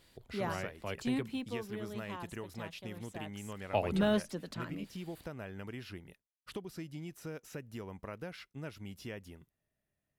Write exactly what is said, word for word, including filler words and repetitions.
Yeah. Like, Do people Если really вы знаете трехзначный внутренний номер абонента, наберите его в тональном режиме. Чтобы соединиться с отделом продаж, нажмите один.